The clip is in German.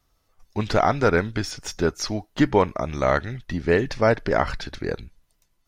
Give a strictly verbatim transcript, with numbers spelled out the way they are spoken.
Unter anderem besitzt der Zoo Gibbon-Anlagen, die weltweit beachtet werden.